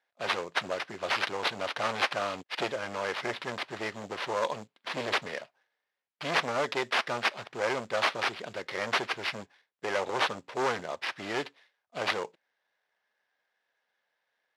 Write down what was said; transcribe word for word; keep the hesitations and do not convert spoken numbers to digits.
Also zum Beispiel, was ist los in Afghanistan, steht eine neue Flüchtlingsbewegung bevor und vieles mehr. Diesmal geht es ganz aktuell um das, was sich an der Grenze zwischen Belarus und Polen abspielt. Also